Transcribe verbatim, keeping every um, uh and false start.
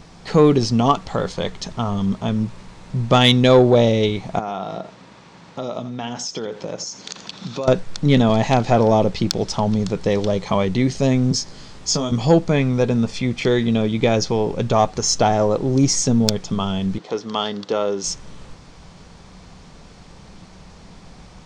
code is not perfect. Um, I'm by no way uh, a master at this, but you know, I have had a lot of people tell me that they like how I do things, so I'm hoping that in the future, you know, you guys will adopt a style at least similar to mine, because mine does